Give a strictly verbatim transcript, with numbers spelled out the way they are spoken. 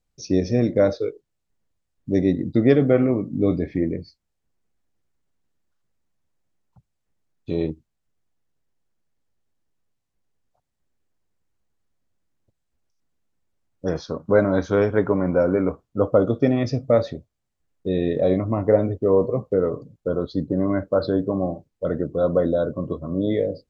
Si ese es el caso, de que tú quieres ver lo- los desfiles, que eso, bueno, eso es recomendable. Los, los palcos tienen ese espacio. Eh, hay unos más grandes que otros, pero, pero sí tienen un espacio ahí como para que puedas bailar con tus amigas.